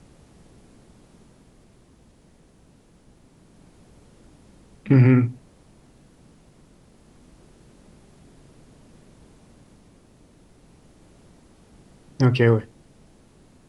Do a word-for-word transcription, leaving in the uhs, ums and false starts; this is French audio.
Mhm. Ok, ouais.